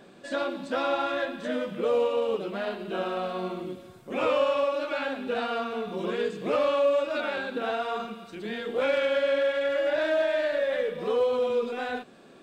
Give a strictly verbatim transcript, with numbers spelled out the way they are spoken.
Some time to blow the man down. Blow the man down, boys, blow the man down. To be away.